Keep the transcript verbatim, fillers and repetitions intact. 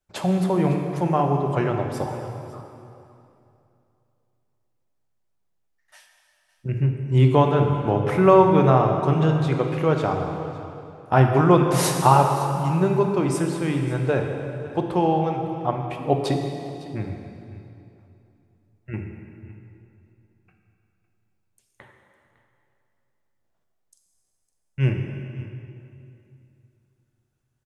청소용품하고도 관련 없어. 음흠. 이거는 뭐 플러그나 건전지가 필요하지 않아. 아니, 물론, 아, 있는 것도 있을 수 있는데, 보통은 안, 피- 없지. 음, 음. 음.